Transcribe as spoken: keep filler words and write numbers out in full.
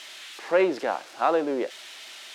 Praise God. Hallelujah.